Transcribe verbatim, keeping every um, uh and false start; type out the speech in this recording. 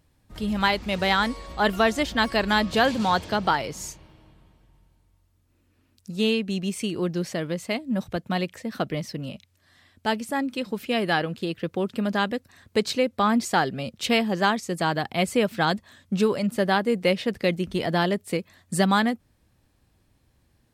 की हिमायत में बयान और वर्जिश न करना जल्द मौत का बायस। ये बीबीसी उर्दू सर्विस है। नुखबत मलिक से खबरें सुनिए। पाकिस्तान के खुफिया इदारों की एक रिपोर्ट के मुताबिक पिछले पाँच साल में छः हज़ार से ज़्यादा ऐसे अफराद जो इंसदाद दहशत गर्दी की अदालत से जमानत